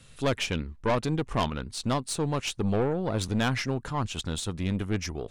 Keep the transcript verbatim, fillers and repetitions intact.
Flexion brought into prominence not so much the moral as the national consciousness of the individual.